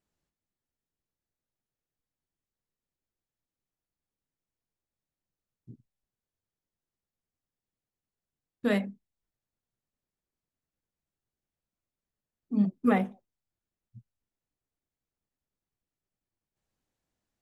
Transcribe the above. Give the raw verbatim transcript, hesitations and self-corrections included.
对，嗯，对。